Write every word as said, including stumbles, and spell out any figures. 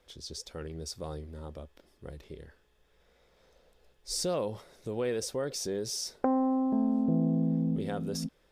which is just turning this volume knob up right here. So the way this works is we have this